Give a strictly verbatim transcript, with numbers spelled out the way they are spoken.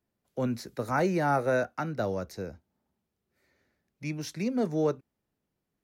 und drei Jahre andauerte. Die Muslime wurden